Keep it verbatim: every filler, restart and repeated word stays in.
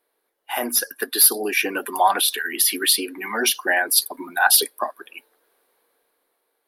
Hence, at the dissolution of the monasteries he received numerous grants of monastic property.